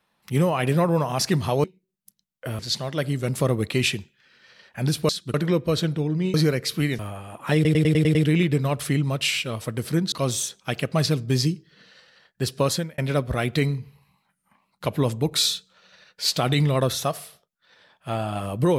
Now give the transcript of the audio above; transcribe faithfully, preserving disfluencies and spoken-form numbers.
You know, I did not want to ask him how. Uh, it's not like he went for a vacation. And this particular person told me, what was your experience? Uh, I, I really did not feel much of a difference because I kept myself busy. This person ended up writing a couple of books, studying a lot of stuff. Uh, bro,